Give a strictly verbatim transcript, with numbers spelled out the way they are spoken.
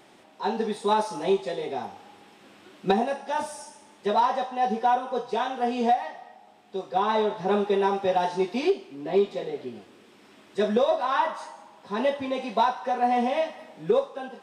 अंधविश्वास नहीं चलेगा। मेहनतकश जब आज अपने अधिकारों को जान रही है तो गाय और धर्म के नाम पे राजनीति नहीं चलेगी। जब लोग आज खाने पीने की बात कर रहे हैं, लोकतंत्र